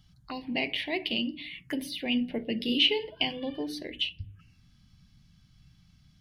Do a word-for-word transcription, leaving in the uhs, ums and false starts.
of backtracking, constraint propagation, and local search.